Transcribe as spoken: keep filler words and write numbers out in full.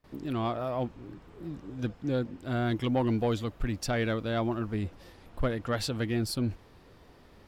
you know, I, I, the, the uh, Glamorgan boys look pretty tired out there. I wanted to be quite aggressive against them.